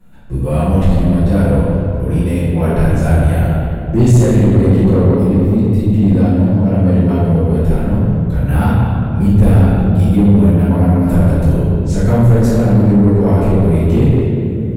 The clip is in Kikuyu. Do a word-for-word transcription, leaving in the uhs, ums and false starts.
Thutha wa Mount Kilimanjaro bũrũri-inĩ wa Tanzania. Base ya kĩrĩma gĩkĩ ĩkoragwo ĩrĩ biti ngiri ithano magana merĩ ma mĩrongo ĩtano kana mita ngiri ĩmwe na magana matandatũ. Circumference kana mũthiũrũrũko wa kĩrĩma gĩkĩ